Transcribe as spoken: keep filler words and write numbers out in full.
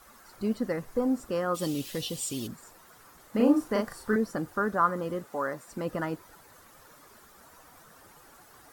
due to their thin scales and nutritious seeds. Maine's thick spruce and fir-dominated forests make an ideal